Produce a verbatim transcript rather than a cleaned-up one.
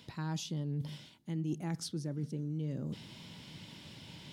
passion, and the X was everything new.